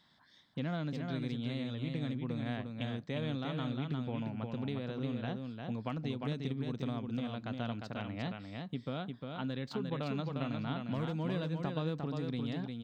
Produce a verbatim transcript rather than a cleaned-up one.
என்ன நினைச்சிட்டு இருக்கீங்க? எங்களை வீட்டுக்கு அனுப்பிவிடுங்க, எங்களுக்கு தேவையில்லாம் நாங்கள் வீட்டுக்கு போகணும், மற்றபடி வேற எதுவும் இல்லை, உங்க பணத்தை எப்படியா திருப்பி கொடுத்தணும் அப்படின்னு எல்லாம் கத்த ஆரம்பிச்சாங்க. இப்போ இப்போ அந்த ரெட் சூட் போட்டவங்க என்ன சொல்றாங்கன்னா, மறுபடியும் மறுபடியும் எல்லாத்தையும் தப்பாவே புரிஞ்சுக்கிறீங்க,